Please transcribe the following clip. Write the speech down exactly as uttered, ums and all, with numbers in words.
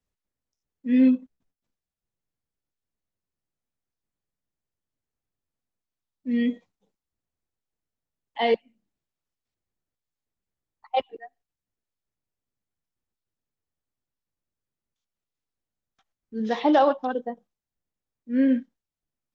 امم. امم. ايوه. حلو ده. ده حلو قوي الحوار ده. امم.